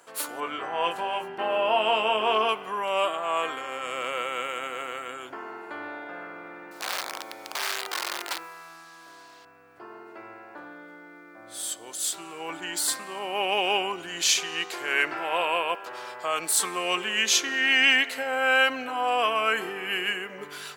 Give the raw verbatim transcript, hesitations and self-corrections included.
For love of Barbara Allen. So slowly, slowly she came up, and slowly she came nigh him,